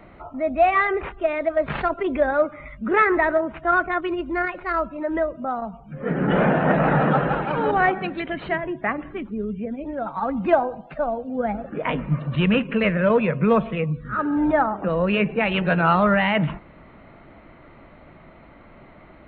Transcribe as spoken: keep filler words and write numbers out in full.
The day I'm scared of a soppy girl, Grandad will start having his nights out in a milk bar. Oh, I think little Shirley fancies you, Jimmy. Oh, don't talk wet. Hey, Jimmy Clitheroe, you're blushing. I'm not. Oh, yes, yeah, you've gone all red.